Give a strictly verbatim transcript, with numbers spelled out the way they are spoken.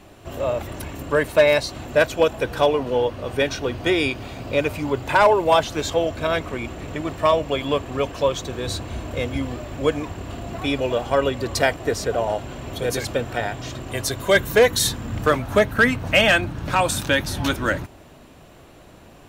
uh, very fast. That's what the color will eventually be. And if you would power wash this whole concrete, it would probably look real close to this, and you wouldn't be able to hardly detect this at all. So it's, it's a, been patched. It's a quick fix from Quikrete and House Fix with Rick.